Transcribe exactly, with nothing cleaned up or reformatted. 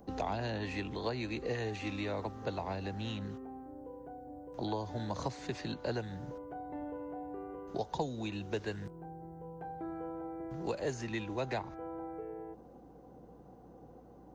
عاجل غير آجل يا رب العالمين. اللهم خفف الألم وقوي البدن وأزل الوجع